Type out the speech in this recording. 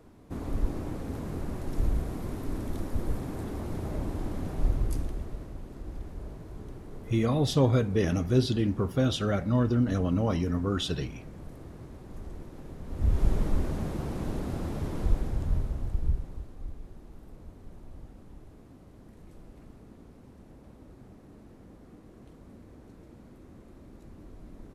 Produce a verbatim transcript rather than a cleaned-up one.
He also had been a visiting professor at Northern Illinois University.